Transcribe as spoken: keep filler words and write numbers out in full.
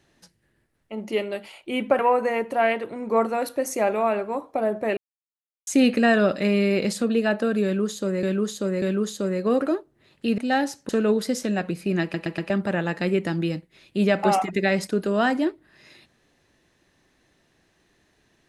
Entiendo. ¿Y para de traer un gordo especial o algo para el pelo? Sí, claro, eh, es obligatorio el uso de, el uso de, el uso de gorro y las solo uses en la piscina, que que- que quedan para la calle también. Y ya pues te Ah, traes tu toalla